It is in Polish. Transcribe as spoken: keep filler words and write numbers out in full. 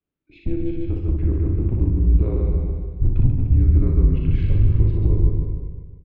Śmierć nastąpiła prawdopodobnie niedawno, bo Tłum nie zdradzał jeszcze śladów rozkładu.